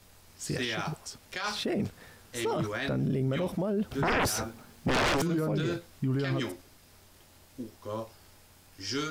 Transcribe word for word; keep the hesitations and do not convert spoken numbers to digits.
Sehr, sehr schön aus. Schön. So, dann legen wir doch mal los. Julian, Julian hat...